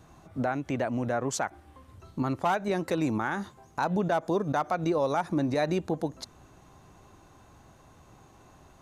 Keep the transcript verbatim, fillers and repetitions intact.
dan tidak mudah rusak. Manfaat yang kelima, abu dapur dapat diolah menjadi pupuk